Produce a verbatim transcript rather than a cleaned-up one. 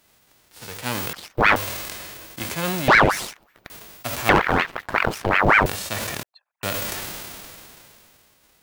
to the canvas. You can use a palette in a second, but